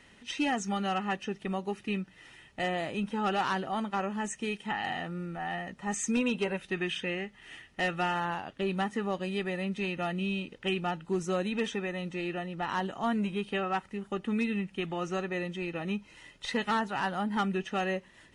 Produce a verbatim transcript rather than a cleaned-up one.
چی از ما ناراحت شد که ما گفتیم اینکه حالا الان قرار هست که یک تصمیمی گرفته بشه و قیمت واقعی برنج ایرانی قیمت گذاری بشه برنج ایرانی و الان دیگه که وقتی خودتون میدونید که بازار برنج ایرانی چقدر الان هم دچار